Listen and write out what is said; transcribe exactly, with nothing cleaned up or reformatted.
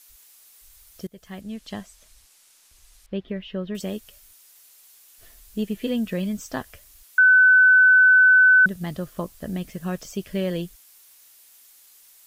Did they tighten your chest? Make your shoulders ache? Leave you feeling drained and stuck? Of mental fog that makes it hard to see clearly.